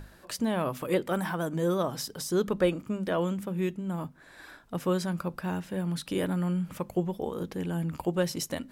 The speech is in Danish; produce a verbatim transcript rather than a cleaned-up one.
Voksne og forældrene har været med og, og siddet på bænken der uden for hytten og, og fået sig en kop kaffe, og måske er der nogen fra grupperådet eller en gruppeassistent.